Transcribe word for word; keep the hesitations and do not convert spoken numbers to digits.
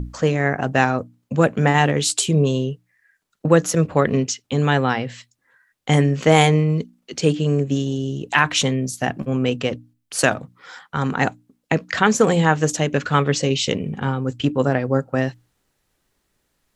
clear about what matters to me, what's important in my life, and then taking the actions that will make it so. Um, I, I constantly have this type of conversation um, with people that I work with.